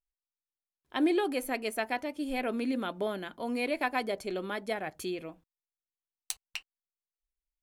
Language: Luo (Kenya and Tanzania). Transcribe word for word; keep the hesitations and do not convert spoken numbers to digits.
Amilo Gesagesa kata kihero Milly Mabona ong'ere kaka jatelo ma jaratiro.